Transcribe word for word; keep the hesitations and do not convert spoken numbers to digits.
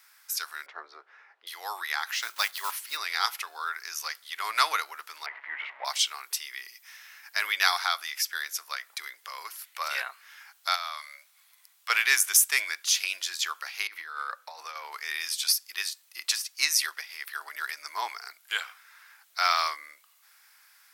It's different in terms of your reaction. Like, your feeling afterward is like, you don't know what it would have been like if you just watched it on T V. And we now have the experience of, like, doing both. But, yeah. um, but it is this thing that changes your behavior, although it is just, it is, it just is your behavior when you're in the moment. Yeah. Um,